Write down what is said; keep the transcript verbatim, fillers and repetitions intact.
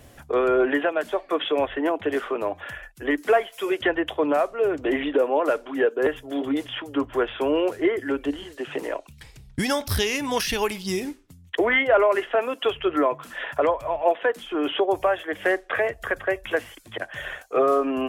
Euh, les amateurs peuvent se renseigner en téléphonant. Les plats historiques indétrônables, bah évidemment, la bouillabaisse, bourride, soupe de poisson et le délice des fainéants. Une entrée, mon cher Olivier ? Oui, alors les fameux toasts de l'Ancre. Alors en, en fait, ce, ce repas, je l'ai fait très très très classique. Euh,